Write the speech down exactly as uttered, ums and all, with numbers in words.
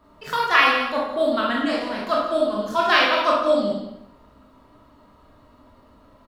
ไม่เข้าใจกดปุ่มอ่ะมันเหนื่อยตรงไหนกดปุ่มอ่ะเข้าใจว่ากดปุ่ม